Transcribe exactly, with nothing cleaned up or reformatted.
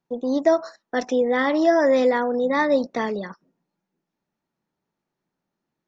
decidido partidario de la unidad de Italia.